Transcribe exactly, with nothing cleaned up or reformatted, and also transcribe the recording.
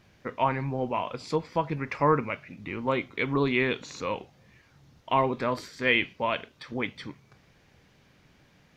on your mobile. It's so fucking retarded, in my opinion, dude. Like, it really is. So, I don't know what else to say, but to wait to